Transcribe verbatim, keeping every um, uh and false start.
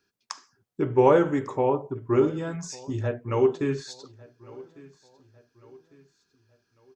The boy recalled the brilliance he had noticed